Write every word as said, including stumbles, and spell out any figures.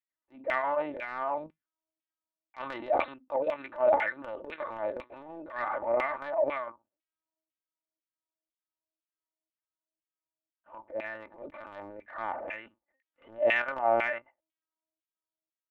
Đi coi đâu. Anh thì đi ăn tối anh đi coi lại cũng được, cuối tuần này tôi cũng coi lại mọi đó, thấy ổn không? Ok, cuối tuần này mình coi lại đi. Nha, bye bye.